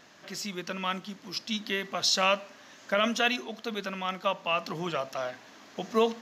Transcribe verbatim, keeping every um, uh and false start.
किसी वेतनमान की पुष्टि के पश्चात कर्मचारी उक्त वेतनमान का पात्र हो जाता है। उपरोक्त